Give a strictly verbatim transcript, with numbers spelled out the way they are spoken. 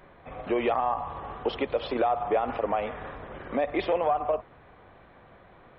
जो यहाँ उसकी तफसीलात बयान फरमाई, मैं इस उन्वान पर